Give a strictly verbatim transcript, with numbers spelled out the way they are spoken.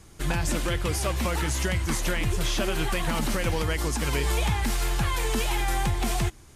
Massive record, sub focus, strength to strength. I shudder to think how incredible the record's going to be.